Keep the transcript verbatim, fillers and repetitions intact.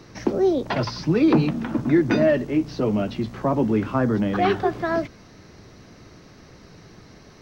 Asleep. Asleep? Your dad ate so much, he's probably hibernating. Grandpa fell